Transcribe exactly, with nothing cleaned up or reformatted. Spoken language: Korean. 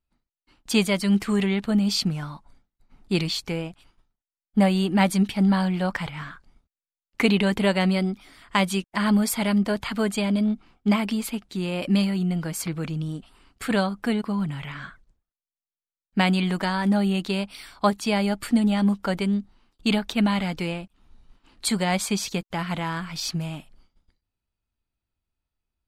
제자 중 둘을 보내시며 이르시되 너희 맞은편 마을로 가라. 그리로 들어가면 아직 아무 사람도 타보지 않은 나귀 새끼에 매여 있는 것을 보리니 풀어 끌고 오너라. 만일 누가 너희에게 어찌하여 푸느냐 묻거든 이렇게 말하되 주가 쓰시겠다 하라 하시매